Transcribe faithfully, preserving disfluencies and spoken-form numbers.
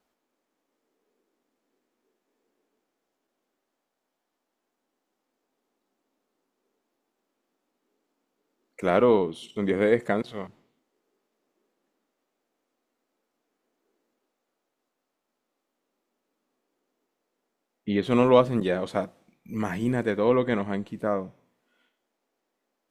Claro, son días de descanso. Y eso no lo hacen ya. O sea, imagínate todo lo que nos han quitado.